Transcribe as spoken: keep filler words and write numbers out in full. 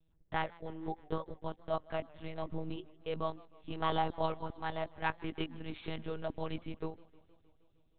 তার উন্মুক্ত উপত্যকার তৃণভূমি এবং হিমালয় পর্বতমালার প্রাকৃতিক দৃশ্যের জন্য পরিচিত।